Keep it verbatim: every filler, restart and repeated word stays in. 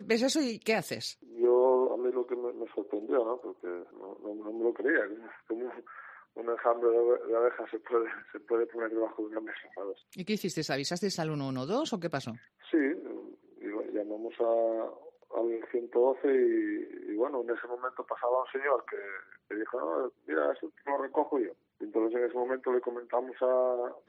ves eso y ¿qué haces? Yo, a mí lo que me, me sorprendió, ¿no? Porque no, no, no me lo creía, como un enjambre de abejas se puede se puede poner debajo de una mesa, ¿sabes? ¿Y qué hiciste? ¿Avisasteis al uno uno dos o qué pasó? Sí, y llamamos a, al ciento doce y, y bueno, en ese momento pasaba un señor que, que dijo, no, mira, eso lo recojo yo. Entonces en ese momento le comentamos a,